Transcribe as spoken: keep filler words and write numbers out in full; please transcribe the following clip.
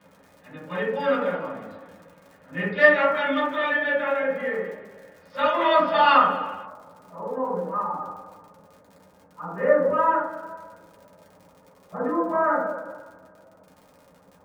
અને પરિપૂર્ણ કરવાની છે. એટલે જ આપણે મંત્ર લઈને ચાલે છીએ, સૌનો સાથ સૌનો વિકાસ. આ દેશમાં હજુ પણ